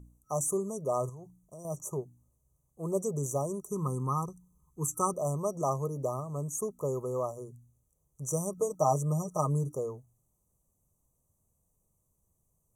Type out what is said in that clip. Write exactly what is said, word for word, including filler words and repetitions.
असुल में ॻाढ़ो ऐं अछो। उन जे डिज़ाइन खे मइमार उस्ताद अहमद लाहौरी ॾांहुं मंसूब कयो वियो आहे, जंहिं पिणु ताजमहल तामीर कयो।